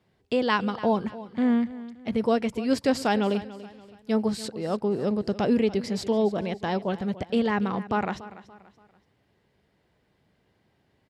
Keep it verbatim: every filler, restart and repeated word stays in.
elämä on. Mm. Että niinku oikeasti just jossain oli jonkun, jonkun, jonkun tota yrityksen slogani, että joku oli tämmöinen, että elämä on parasta.